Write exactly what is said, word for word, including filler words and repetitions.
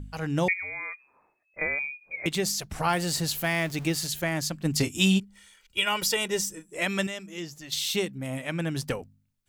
out of nowhere. It just surprises his fans. It gives his fans something to eat. You know what I'm saying? This Eminem is the shit, man. Eminem is dope.